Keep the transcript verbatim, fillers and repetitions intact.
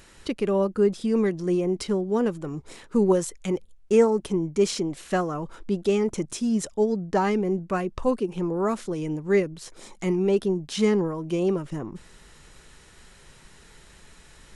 took it all good-humoredly until one of them, who was an ill-conditioned fellow, began to tease old Diamond by poking him roughly in the ribs and making general game of him.